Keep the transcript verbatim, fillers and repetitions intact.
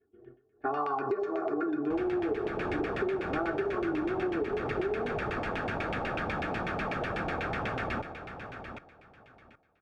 Ah, I just want to know. I just want to know.